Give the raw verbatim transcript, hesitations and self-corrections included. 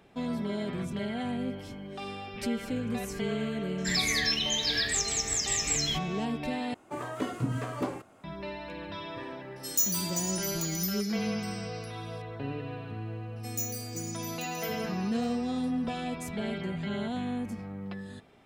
To feel these feelings like I and I've been you. No one bites back their heart.